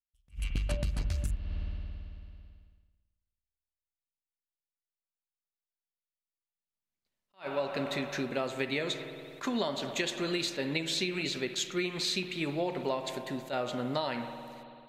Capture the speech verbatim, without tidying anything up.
Hi, welcome to Troubadour's Videos. Coulons have just released their new series of extreme C P U water blocks for two thousand nine.